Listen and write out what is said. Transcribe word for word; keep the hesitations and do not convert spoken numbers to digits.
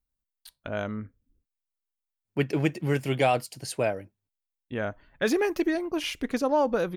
Um, with with with regards to the swearing. Yeah, is he meant to be English? Because a little bit of